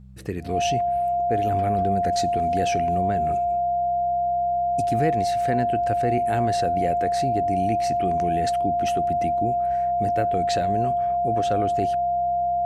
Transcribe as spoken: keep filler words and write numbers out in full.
δεύτερη δόση περιλαμβάνονται μεταξύ των διασωληνωμένων. Η κυβέρνηση φαίνεται ότι θα φέρει άμεσα διάταξη για τη λήξη του εμβολιαστικού πιστοποιητικού μετά το εξάμηνο, όπως άλλωστε έχει